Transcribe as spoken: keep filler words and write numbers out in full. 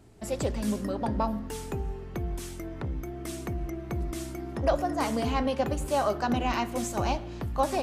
nó sẽ trở thành một mớ bong bong. Độ phân giải mười hai megapixel ở camera iPhone sáu s có thể